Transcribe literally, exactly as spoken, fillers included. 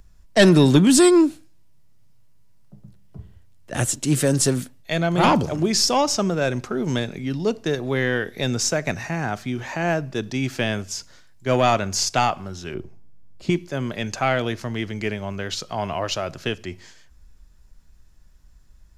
and losing, that's a defensive and I mean, problem. We saw some of that improvement. You looked at where in the second half you had the defense go out and stop Mizzou, keep them entirely from even getting on their on our side of the fifty.